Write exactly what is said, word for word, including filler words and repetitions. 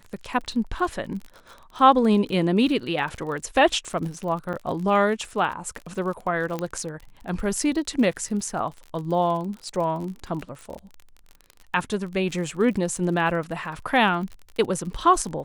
the Captain Puffin, hobbling in immediately afterwards, fetched from his locker a large flask of the required elixir and proceeded to mix himself a long, strong tumblerful. After the Major's rudeness in the matter of the half-crown, it was impossible